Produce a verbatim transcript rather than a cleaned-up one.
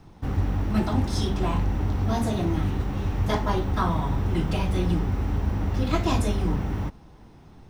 มันต้องคิดแล้วว่าจะยังไงจะไปต่อหรือแกจะอยู่คือถ้าแกจะอยู่